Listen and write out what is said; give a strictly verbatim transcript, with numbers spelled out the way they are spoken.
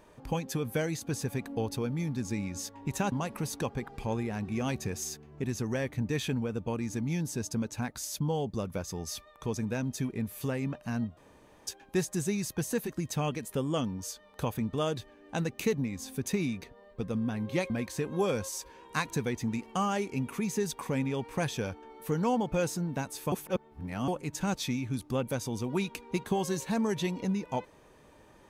point to a very specific autoimmune disease, microscopic polyangiitis. It is a rare condition where the body's immune system attacks small blood vessels, causing them to inflame and This disease specifically targets the lungs, coughing blood, and the kidneys, fatigue. But the mangyek makes it worse. Activating the eye increases cranial pressure. For a normal person, that's for Itachi, whose blood vessels are weak, it causes hemorrhaging in the op.